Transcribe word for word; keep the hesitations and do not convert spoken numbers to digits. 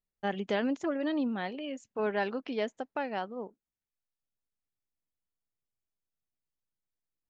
sea, literalmente se vuelven animales por algo que ya está pagado.